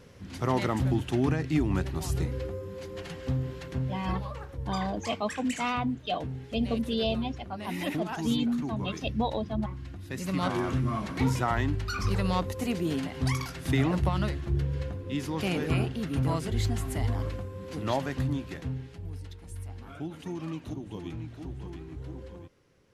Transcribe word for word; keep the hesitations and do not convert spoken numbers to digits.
Program kulture i umetnosti. Là uh, sẽ có không gian kiểu bên công ty em ấy sẽ có cả mấy tập gym, xong đấy chạy bộ xong rồi. Festival, dizajn, idemo op tribine, film, ponovi, izložbe, te ve i video, pozorišna scena, nove knjige, muzička scena, kulturni krugovi.